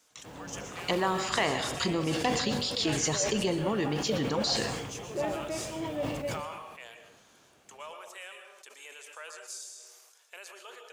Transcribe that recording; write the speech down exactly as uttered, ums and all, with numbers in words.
Elle a un frère prénommé Patrick qui exerce également le métier de danseur.